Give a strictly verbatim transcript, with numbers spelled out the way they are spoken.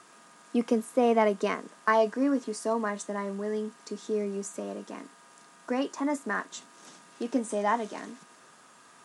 You can say that again. I agree with you so much that I am willing to hear you say it again. Great tennis match. You can say that again.